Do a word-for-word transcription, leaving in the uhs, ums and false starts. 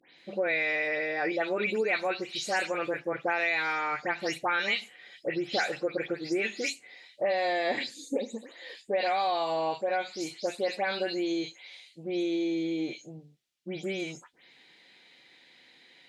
I lavori duri a volte ci servono per portare a casa il pane, diciamo, per così dirsi, eh, però, però sì, sto cercando di, di, di, di